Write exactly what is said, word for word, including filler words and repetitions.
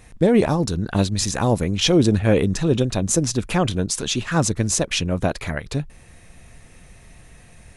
Mary Alden as Missus Alving shows in her intelligent and sensitive countenance that she has a conception of that character.